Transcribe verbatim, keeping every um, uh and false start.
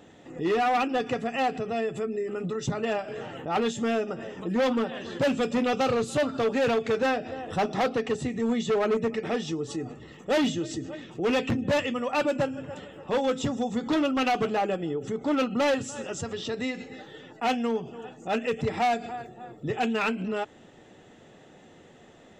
يا وعندنا كفاءات هذا فهمني ما ندروش عليها. علاش ما اليوم تلفت في نظر السلطه وغيرها وكذا، خل تحطك يا سيدي ويجوا والديك نحجوا يا سيدي، اجوا سيدي. ولكن دائما وابدا هو تشوفوا في كل المنابر الاعلاميه وفي كل البلايص للاسف الشديد انه الاتحاد، لان عندنا